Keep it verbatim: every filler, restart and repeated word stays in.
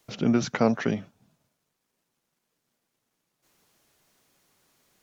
in this country